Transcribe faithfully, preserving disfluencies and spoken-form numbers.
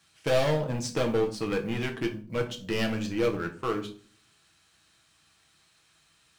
fell and stumbled so that neither could much damage the other at first.